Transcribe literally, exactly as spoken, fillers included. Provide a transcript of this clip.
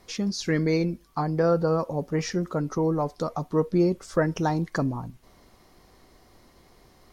Operations remain under the operational control of the appropriate front-line command.